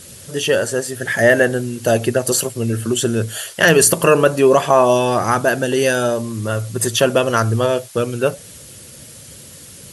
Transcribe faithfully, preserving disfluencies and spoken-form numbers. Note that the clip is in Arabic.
ده شيء اساسي في الحياه، لان انت اكيد هتصرف من الفلوس اللي يعني باستقرار مادي وراحه. اعباء ماليه ما بتتشال بقى من عند دماغك، فاهم من ده.